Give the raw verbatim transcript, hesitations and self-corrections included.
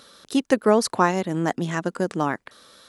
Keep the girls quiet and let me have a good lark.